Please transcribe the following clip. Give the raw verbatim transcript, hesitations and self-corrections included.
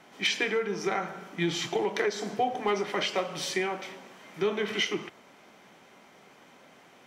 exteriorizar isso, colocar isso um pouco mais afastado do centro, dando infraestrutura.